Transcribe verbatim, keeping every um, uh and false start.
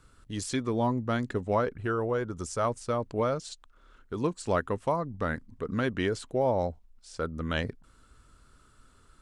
You see the long bank of white here away to the south-southwest? It looks like a fog bank, but maybe a squall, said the mate.